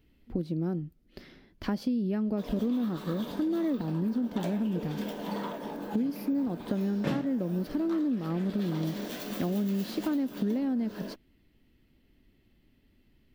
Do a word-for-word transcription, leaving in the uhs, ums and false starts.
보지만 다시 이안과 결혼을 하고 한나를 낳는 선택을 합니다. 루이스는 어쩌면 딸을 너무 사랑하는 마음으로 인해 영원히 시간의 굴레 안에 갇힌